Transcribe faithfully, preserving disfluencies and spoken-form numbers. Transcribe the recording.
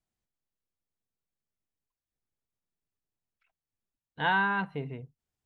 Ah, sí, sí.